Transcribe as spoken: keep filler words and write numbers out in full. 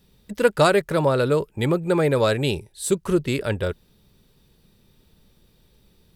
ఇతర కార్యక్రమాలలో నిమగ్నమైన వారిని సుఖృతి అంటారు.